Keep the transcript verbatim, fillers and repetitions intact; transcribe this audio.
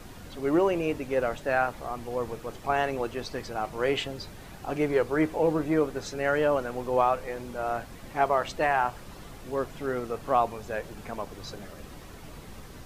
So we really need to get our staff on board with what's planning, logistics, and operations. I'll give you a brief overview of the scenario, and then we'll go out and uh, have our staff work through the problems that we can come up with a scenario.